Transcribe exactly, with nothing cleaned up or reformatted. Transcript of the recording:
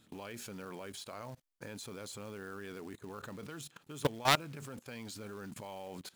life and their lifestyle. And so that's another area that we could work on. But there's there's a lot of different things that are involved